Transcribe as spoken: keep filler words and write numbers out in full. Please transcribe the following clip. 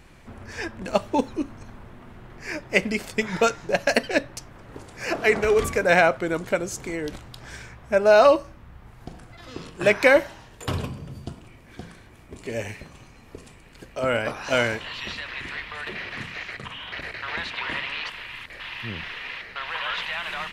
No. Anything but that. I know what's gonna happen. I'm kind of scared. Hello? Liquor? Okay. Alright, alright. Hmm.